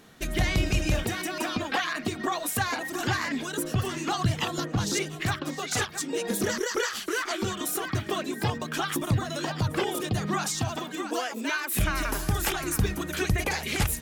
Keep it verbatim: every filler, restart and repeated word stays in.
A little something for you bumper clocks, but I'd rather let my goons get that rush off of you. What not time? First lady spit with the click, they got hits.